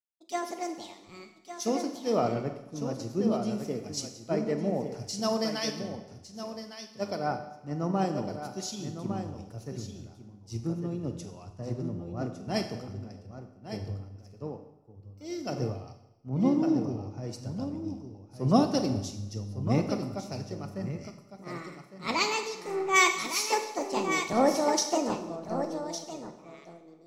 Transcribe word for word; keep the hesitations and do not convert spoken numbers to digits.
影響するんだよな。小説では荒木君は自分の人生が失敗でもう立ち直れないと思う。だから目の前の美しい生き物を生かせるなら自分の命を与えるのも悪くないと考えて悪くないとなんですけど、映画ではモノローグを排したためにそのあたりの心情も明確化されてませんね。まあ、荒木君がキスショットちゃんに同情しての同情しての